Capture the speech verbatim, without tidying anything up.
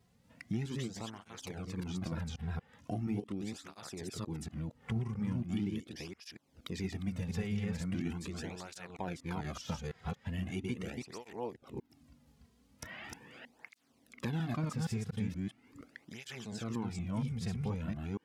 Jeesuksen sanat ovat semmoisesta vähän omituisesta asiasta kuin turmion iljetys. Ja siis miten se iljestyy johonkin sellaiseen paikkaan, jossa hänen ei pitäisi olla. Tänään katse siirtyy Jeesuksen sanoihin ihmisen pojana,